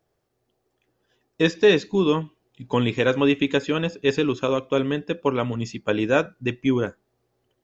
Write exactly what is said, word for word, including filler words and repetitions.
Este escudo, con ligeras modificaciones, es el usado actualmente por la Municipalidad de Piura.